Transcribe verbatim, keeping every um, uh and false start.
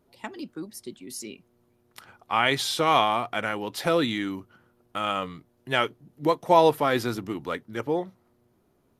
how many boobs did you see? I saw, and I will tell you, um, now, what qualifies as a boob? Like nipple?